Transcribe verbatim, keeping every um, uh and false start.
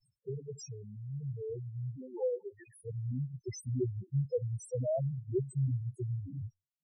produzione di un dialogo di riferimento studio internazionali di